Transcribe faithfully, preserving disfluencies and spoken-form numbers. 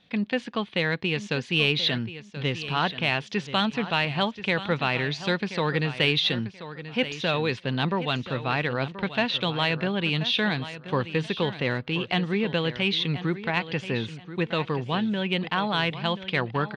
American Physical Therapy Association. This podcast is sponsored by Healthcare Providers Service Organization. H I P S O is the number one provider of professional liability insurance for physical therapy and rehabilitation group practices, with over one million allied healthcare workers.